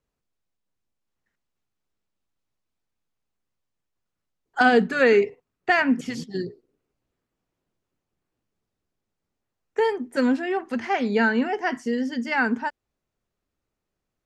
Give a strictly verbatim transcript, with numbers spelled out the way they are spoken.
呃，对，但其实，但怎么说又不太一样，因为它其实是这样，它